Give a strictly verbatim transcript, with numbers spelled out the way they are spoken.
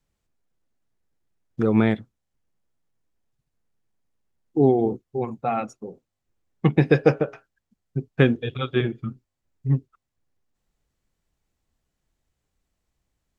de Homero. Uh, puntazo. Te entiendo de eso.